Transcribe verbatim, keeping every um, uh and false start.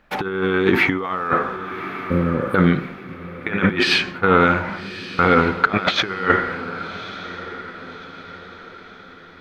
Uh, if you are uh, um, cannabis uh, uh, connoisseur